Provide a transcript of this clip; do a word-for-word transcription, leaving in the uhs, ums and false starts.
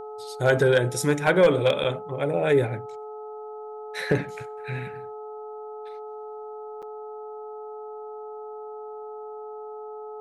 انت انت سمعت حاجة ولا لا ولا اي حاجة؟